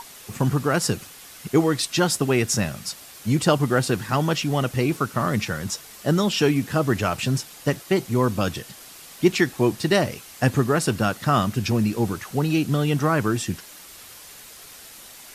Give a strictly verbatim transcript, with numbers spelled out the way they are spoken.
from Progressive. It works just the way it sounds. You tell Progressive how much you want to pay for car insurance, and they'll show you coverage options that fit your budget. Get your quote today at Progressive dot com to join the over twenty-eight million drivers who